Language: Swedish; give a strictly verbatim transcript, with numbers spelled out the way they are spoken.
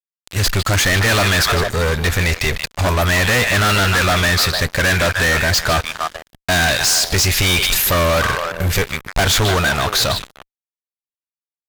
jag skulle kanske en del av mig skulle uh, definitivt hålla med dig. En annan del av mig så tycker ändå att det är ganska uh, specifikt för personen också.